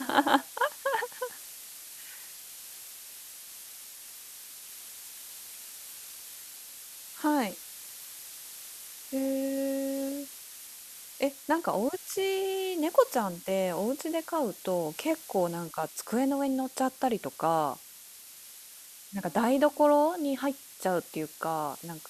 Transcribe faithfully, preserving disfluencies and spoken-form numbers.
はい。へえ。え、なんかお家、猫ちゃんってお家で飼うと結構なんか机の上に乗っちゃったりとか、なんか台所に入っちゃうっていうか、なんか